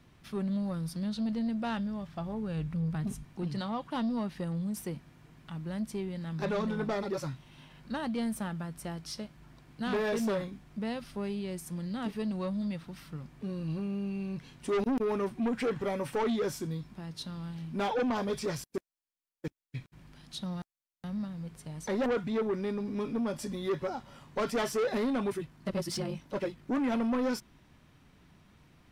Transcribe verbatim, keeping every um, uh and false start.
phone mu won so me so me de ne ba me wo fa ho wa adum but ogina ho kra me wo fa hu se ablante we na me ada on ne ba na jasa na de nsan abati ache na be be four years mu na afi no wa hu me foforo mhm to hu won of mo twe bra no four years ni ba chon na o ma me ti ase ba chon ma me ti ase aye wa bie wo ne no mati ni ye pa o ti ase ayin na mo fi okay wonu ya no mo yes